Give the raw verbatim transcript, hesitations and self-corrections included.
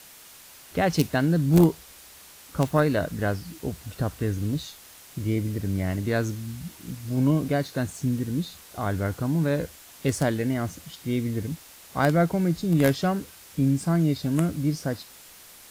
Gerçekten de bu kafayla biraz o kitapta yazılmış diyebilirim yani. Biraz bunu gerçekten sindirmiş Albert Camus ve eserlerine yansıtmış diyebilirim. Albert Camus için yaşam, insan yaşamı bir saç